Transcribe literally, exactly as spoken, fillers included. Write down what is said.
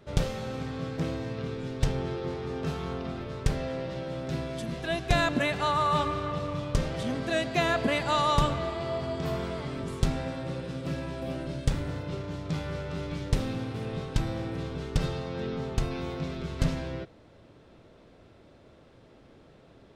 ខ្ញុំត្រូវការព្រះអង្គខ្ញុំត្រូវការព្រះអង្គ